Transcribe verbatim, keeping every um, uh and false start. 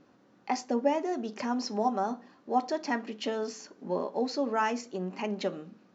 as the weather becomes warmer water temperatures will also rise in tandem